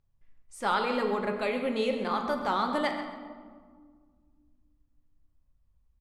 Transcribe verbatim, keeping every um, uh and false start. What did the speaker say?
சாலையில ஓடுற கழிவு நீர் நாத்தம் தாங்கல.